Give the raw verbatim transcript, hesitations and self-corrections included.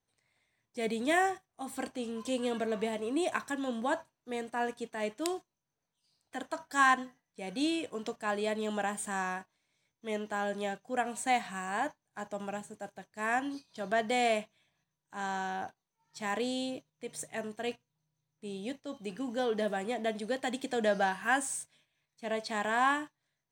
Jadinya overthinking yang berlebihan ini akan membuat mental kita itu tertekan. Jadi untuk kalian yang merasa mentalnya kurang sehat atau merasa tertekan, coba deh uh, cari tips and trick di YouTube, di Google, udah banyak. Dan juga tadi kita udah bahas cara-cara